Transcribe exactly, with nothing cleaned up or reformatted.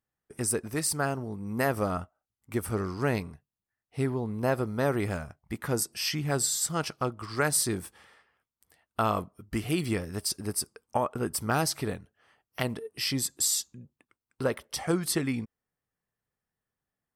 is that this man will never give her a ring. He will never marry her because she has such aggressive uh, behavior that's that's uh, that's masculine, and she's like totally